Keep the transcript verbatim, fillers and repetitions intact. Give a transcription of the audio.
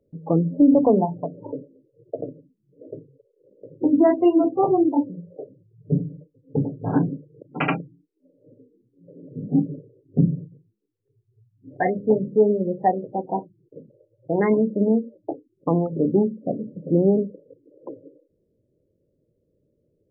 el conjunto con la foto. Y ya tengo todo en papel. Parece un sueño dejar esta casa. En años y meses, años de lucha, de sufrimiento.